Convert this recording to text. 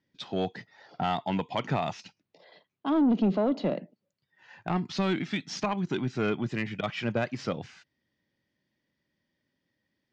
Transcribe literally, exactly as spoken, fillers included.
talk uh, on the podcast. I'm looking forward to it. Um, so if you start with with a, with an introduction about yourself.